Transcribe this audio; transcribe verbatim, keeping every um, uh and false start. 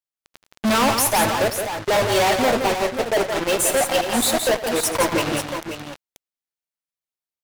No obstante, la unidad normalmente permanece en uso preescoge.